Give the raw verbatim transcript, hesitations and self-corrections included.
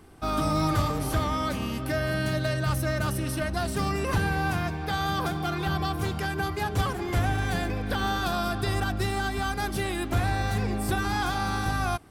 Non sai che lei la sera si siede sul letto e parliamo finché non mi addormento. Dire addio io non ci penso.